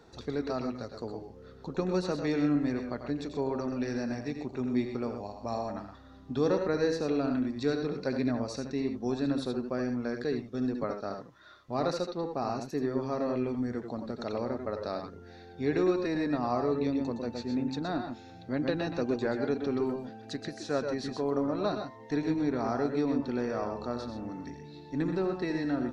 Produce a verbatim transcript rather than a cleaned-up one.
ఫలితాలు దక్కవు. కుటుంబ సభ్యులను మీరు పట్టించుకోవడం లేదనేది కుటుంబీకుల భావన. దూర ప్రదేశాల్లోని విద్యార్థులు తగిన వసతి, భోజన సదుపాయం లేక ఇబ్బంది పడతారు. వారసత్వపు ఆస్తి వ్యవహారాల్లో మీరు కొంత కలవరపడతారు. ఏడవ తేదీన ఆరోగ్యం కొంత క్షీణించినా వెంటనే తగు జాగ్రత్తలు, చికిత్స తీసుకోవడం వల్ల తిరిగి మీరు ఆరోగ్యవంతులయ్యే అవకాశం ఉంది. ఎనిమిదవ తేదీన